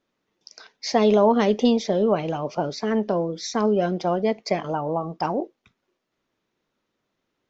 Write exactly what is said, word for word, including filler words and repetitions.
細佬喺天水圍流浮山道收養左一隻流浪狗